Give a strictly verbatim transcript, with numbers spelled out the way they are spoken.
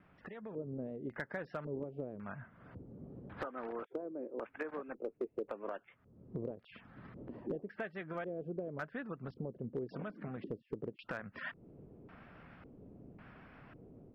Востребованная и какая самая уважаемая? Самая уважаемая, востребованная профессия – это врач. Врач. Это, кстати говоря, ожидаемый ответ. Вот мы смотрим по смс-кам, мы сейчас еще прочитаем.